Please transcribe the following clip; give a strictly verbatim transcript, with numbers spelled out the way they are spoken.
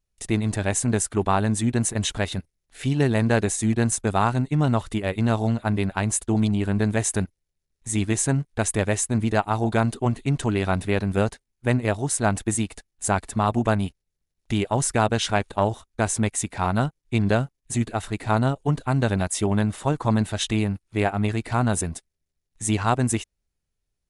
den Interessen des globalen Südens entsprechen. Viele Länder des Südens bewahren immer noch die Erinnerung an den einst dominierenden Westen. Sie wissen, dass der Westen wieder arrogant und intolerant werden wird, wenn er Russland besiegt, sagt Mahbubani. Die Ausgabe schreibt auch, dass Mexikaner, Inder, Südafrikaner und andere Nationen vollkommen verstehen, wer Amerikaner sind. Sie haben sich